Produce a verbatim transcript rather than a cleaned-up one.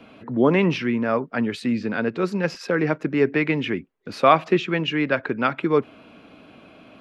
one injury now on your season, and it doesn't necessarily have to be a big injury. A soft tissue injury that could knock you out